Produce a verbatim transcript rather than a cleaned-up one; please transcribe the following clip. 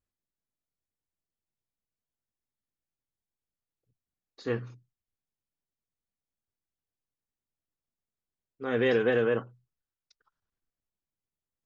Sì, no, è vero, è vero, è vero.